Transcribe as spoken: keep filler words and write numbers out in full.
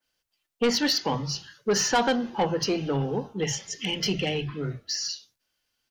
His response was Southern Poverty Law lists anti-gay groups.